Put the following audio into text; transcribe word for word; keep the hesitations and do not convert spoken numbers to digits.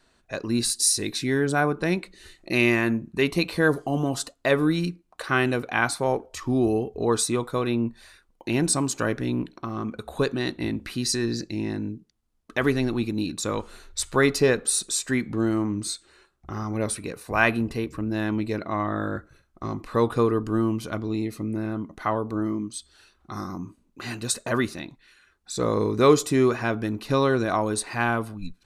at least six years, I would think. And they take care of almost every kind of asphalt tool or seal coating and some striping um, equipment and pieces and everything that we could need. So spray tips, street brooms, uh, what else we get? Flagging tape from them. We get our um, Pro Coater brooms, I believe, from them, power brooms, um, man, just everything. So those two have been killer. They always have. We